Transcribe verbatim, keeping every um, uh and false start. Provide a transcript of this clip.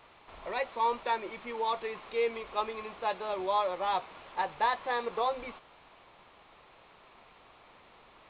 Alright, sometimes if your water is coming coming inside the water raft, at that time don't be